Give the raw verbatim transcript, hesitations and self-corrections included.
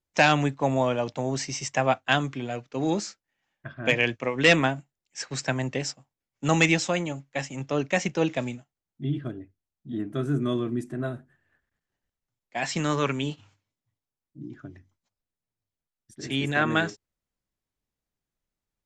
estaba muy cómodo el autobús y sí estaba amplio el autobús, Ajá. pero el problema es justamente eso. No me dio sueño casi en todo, el- casi todo el camino. Híjole. Y entonces no dormiste nada. Casi no dormí. Híjole. Es, es que Sí, está nada medio. más.